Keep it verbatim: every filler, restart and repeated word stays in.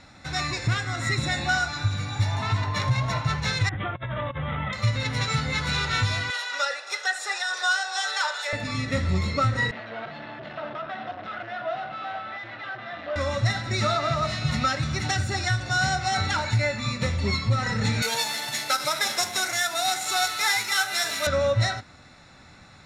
Mexicanos, sí señor. Mariquita se llamaba la que vive muy barrio. De frío. Mariquita se llamaba la que vive muy barrio. Tápame con tu rebozo que ya me muero de